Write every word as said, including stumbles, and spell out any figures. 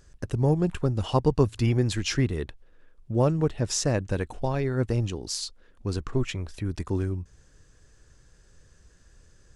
At the moment when the hubbub of demons retreated, one would have said that a choir of angels was approaching through the gloom.